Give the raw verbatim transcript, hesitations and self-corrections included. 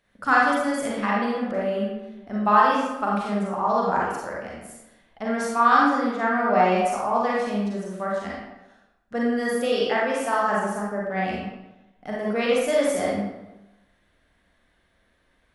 consciousness inhabiting the brain, embodies the functions of all the body's organs, and responds in a general way to all their changes of fortune. But in this state, every cell has a separate brain, and the greatest citizen